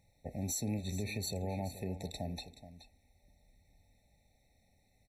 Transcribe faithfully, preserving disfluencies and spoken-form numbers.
and soon a delicious aroma filled the tent.